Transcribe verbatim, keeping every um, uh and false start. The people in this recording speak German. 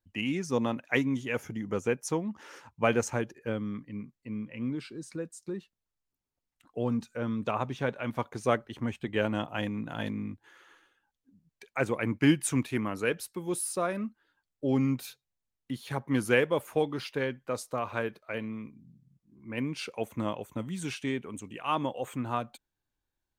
D, sondern eigentlich eher für die Übersetzung, weil das halt ähm, in, in Englisch ist letztlich. Und ähm, da habe ich halt einfach gesagt, ich möchte gerne ein, ein, also ein Bild zum Thema Selbstbewusstsein. Und ich habe mir selber vorgestellt, dass da halt ein Mensch auf einer, auf einer Wiese steht und so die Arme offen hat